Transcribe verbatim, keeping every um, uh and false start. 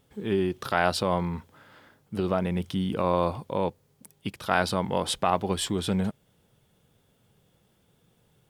øh, drejer sig om vedvarende energi og, og ikke drejer sig om at spare på ressourcerne.